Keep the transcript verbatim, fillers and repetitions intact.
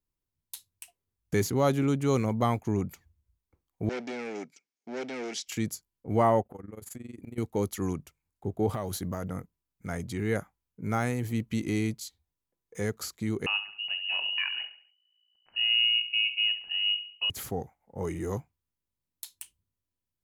Tẹ̀síwájú lójú ọ̀nà Bank Road, Warden Road, Warden Road Street, wá ọkọ̀ lọ sí New Court Road, Cocoa House, Ìbàdàn, Nàìjíríà, nine V P H X Q eight four, Ọ̀yọ́.